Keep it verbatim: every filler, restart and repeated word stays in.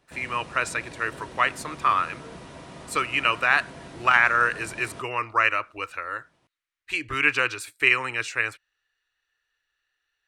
female press secretary for quite some time. So, you know, that ladder is, is going right up with her. Pete Buttigieg is failing as trans